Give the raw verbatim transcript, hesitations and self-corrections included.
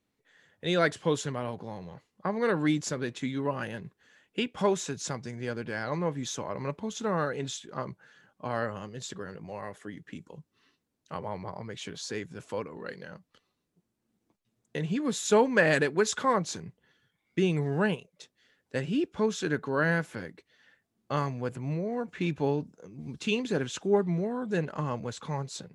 and he likes posting about Oklahoma. I'm going to read something to you, Ryan. He posted something the other day. I don't know if you saw it. I'm going to post it on our Inst- um, our um, Instagram tomorrow for you people. Um, I'll, I'll make sure to save the photo right now. And he was so mad at Wisconsin being ranked that he posted a graphic um, with more people, teams that have scored more than um, Wisconsin.